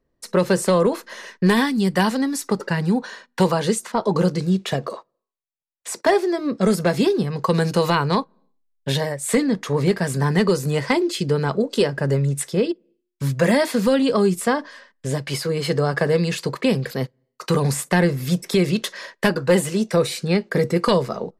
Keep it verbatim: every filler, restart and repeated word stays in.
z profesorów na niedawnym spotkaniu Towarzystwa Ogrodniczego. Z pewnym rozbawieniem komentowano, że syn człowieka znanego z niechęci do nauki akademickiej wbrew woli ojca zapisuje się do Akademii Sztuk Pięknych, którą stary Witkiewicz tak bezlitośnie krytykował.